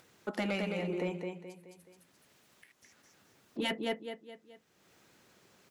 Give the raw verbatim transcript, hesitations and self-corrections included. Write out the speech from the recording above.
televidente. Y a, y a, y a, y a,